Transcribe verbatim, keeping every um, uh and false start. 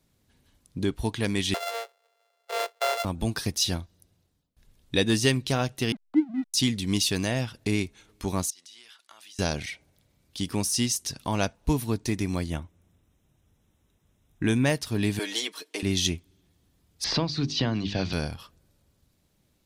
de proclamer Jésus un bon chrétien. La deuxième caractéristique du missionnaire est, pour ainsi dire, un visage, qui consiste en la pauvreté des moyens. Le maître les veut libres et légers, sans soutien ni faveur.